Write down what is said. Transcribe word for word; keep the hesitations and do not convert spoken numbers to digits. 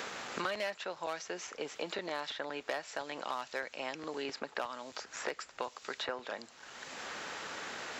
My Natural Horses is internationally best-selling author Anne Louise MacDonald's sixth book for children.